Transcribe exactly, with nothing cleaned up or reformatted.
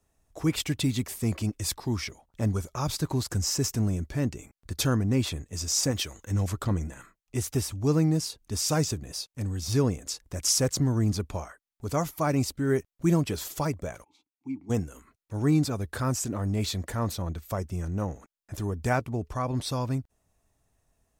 Quick strategic thinking is crucial, and with obstacles consistently impending, determination is essential in overcoming them. It's this willingness, decisiveness, and resilience that sets Marines apart. With our fighting spirit, we don't just fight battles, we win them. Marines are the constant our nation counts on to fight the unknown, and through adaptable problem solving,